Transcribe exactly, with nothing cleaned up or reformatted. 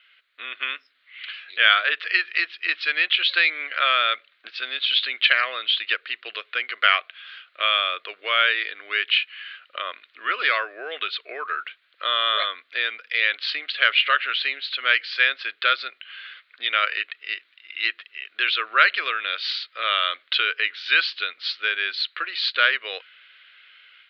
Mm-hmm. Yeah, it's it, it's it's an interesting uh, it's an interesting challenge to get people to think about uh, the way in which um, really our world is ordered, um, right. and and seems to have structure, seems to make sense. It doesn't, you know, it it. It, it there's a regularness uh, to existence that is pretty stable.